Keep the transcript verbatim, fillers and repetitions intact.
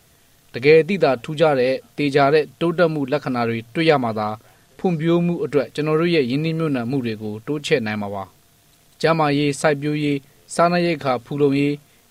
တကယ်သိတာထူးခြားတဲ့တေချာတဲ့တိုးတက်မှုလက္ခဏာတွေတွေ့ရမှာသာဖွံ့ဖြိုးမှုအတွက်ကျွန်တော်တို့ရဲ့ယင်းနှိမ့်ညွတ်မှုတွေကိုတိုးချဲ့နိုင်မှာပါကျန်းမာရေးစိုက်ပျိုးရေးစားနပ်ရိက္ခာဖူလုံရေး